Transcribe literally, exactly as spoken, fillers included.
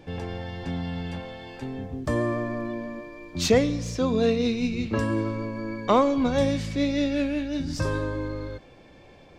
Chase away all my fears.